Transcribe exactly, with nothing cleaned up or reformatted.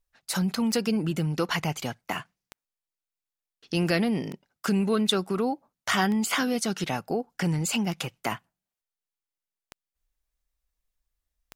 전통적인 믿음도 받아들였다. 인간은 근본적으로 반사회적이라고 그는 생각했다.